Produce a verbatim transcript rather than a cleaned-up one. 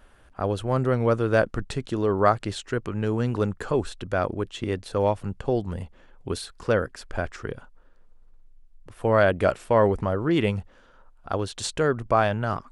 I was wondering whether that particular rocky strip of New England coast about which he had so often told me was Clerix Patria. Before I had got far with my reading, I was disturbed by a knock.